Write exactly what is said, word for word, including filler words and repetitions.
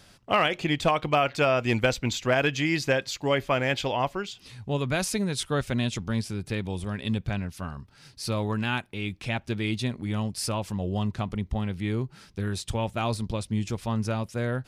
All right. Can you talk about uh, the investment strategies that Scroy Financial offers? Well, the best thing that Scroy Financial brings to the table is we're an independent firm. So we're not a captive agent. We don't sell from a one company point of view. There's twelve thousand plus mutual funds out there.